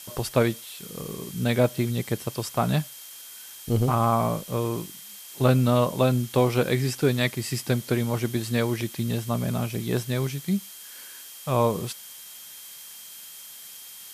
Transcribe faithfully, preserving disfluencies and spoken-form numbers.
postaviť negatívne, keď sa to stane. Uh-huh. A len, len to, že existuje nejaký systém, ktorý môže byť zneužitý, neznamená, že je zneužitý.